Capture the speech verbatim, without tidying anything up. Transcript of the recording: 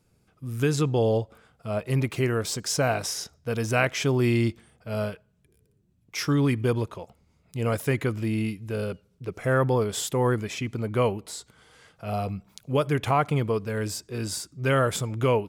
visible uh, indicator of success that is actually uh, truly biblical. You know, I think of the the the parable or the story of the sheep and the goats. Um, what they're talking about there is is there are some goats.